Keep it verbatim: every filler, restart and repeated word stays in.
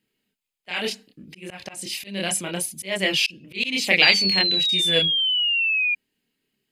dadurch, wie gesagt, dass ich finde, dass man das sehr, sehr wenig vergleichen kann durch diese